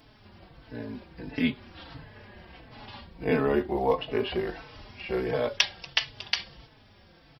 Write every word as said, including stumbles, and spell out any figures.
and, and heat. At any rate, we'll watch this here. Show you how.